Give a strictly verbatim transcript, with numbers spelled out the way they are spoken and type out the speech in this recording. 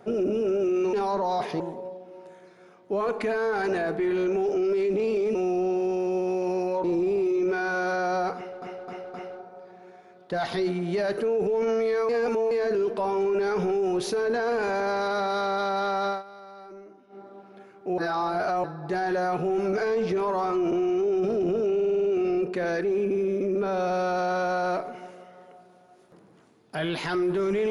رحيم وكان بالمؤمنين رحيما تحيتهم يوم يلقونه سلام وأعد لهم أجرا كريما. الحمد لله.